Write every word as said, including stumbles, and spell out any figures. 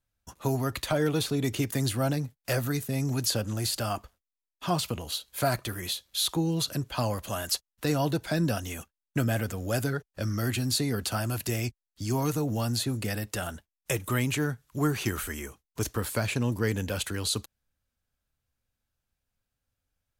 who work tirelessly to keep things running, everything would suddenly stop. Hospitals, factories, schools, and power plants, they all depend on you. No matter the weather, emergency, or time of day, you're the ones who get it done. At Grainger, we're here for you with professional-grade industrial support.